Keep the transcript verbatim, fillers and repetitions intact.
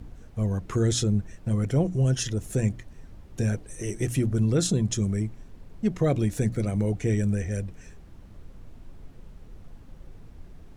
or a person. Now, I don't want you to think that if you've been listening to me, you probably think that I'm okay in the head.